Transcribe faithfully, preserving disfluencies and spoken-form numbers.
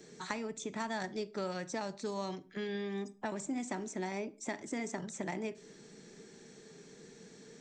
还有其他的那个叫做嗯啊，我现在想不起来，想现在想不起来那